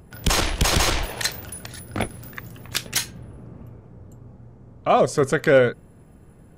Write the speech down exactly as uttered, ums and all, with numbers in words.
Oh, so it's like a